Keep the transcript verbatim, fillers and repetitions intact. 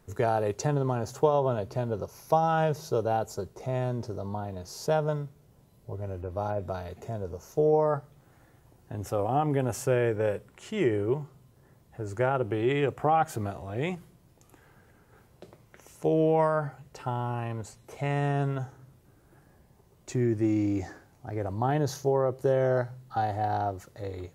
We've got a ten to the minus twelve and a ten to the five, so that's a ten to the minus seven. We're going to divide by a ten to the four. And so I'm going to say that Q has got to be approximately four times ten to the, I get a minus four up there, I have a